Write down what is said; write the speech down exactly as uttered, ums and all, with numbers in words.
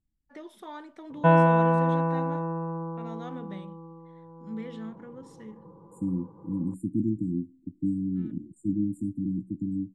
Bateu o sono, então duas horas eu já tava falando, ó, meu bem, um beijão pra você. Sim, eu, eu super entendo, porque Hum. seria um certo horário que eu também